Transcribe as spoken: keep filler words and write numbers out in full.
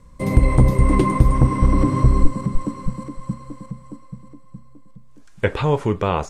A powerful bass